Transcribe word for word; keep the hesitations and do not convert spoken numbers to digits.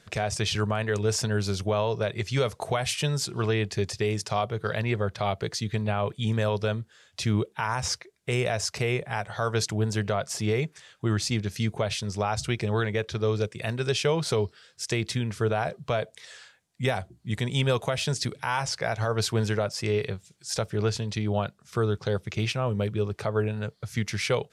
I should remind our listeners as well that if you have questions related to today's topic or any of our topics, you can now email them to ask ask at harvest windsor dot c a. We received a few questions last week and we're going to get to those at the end of the show. So stay tuned for that. But yeah, you can email questions to ask at harvest windsor dot c a if stuff you're listening to you want further clarification on. We might be able to cover it in a, a future show.